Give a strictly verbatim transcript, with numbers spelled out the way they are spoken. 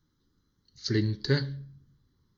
Flinte